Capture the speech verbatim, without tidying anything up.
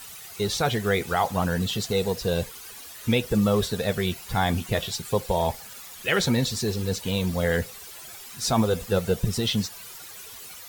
is such a great route runner and is just able to make the most of every time he catches the football. There were some instances in this game where some of the, the, the positions